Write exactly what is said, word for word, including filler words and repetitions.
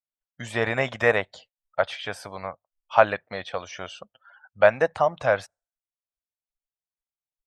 üzerine giderek açıkçası bunu halletmeye çalışıyorsun. Bende tam tersi.